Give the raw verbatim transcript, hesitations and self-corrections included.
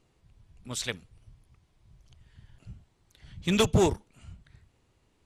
Muslim. Hindupur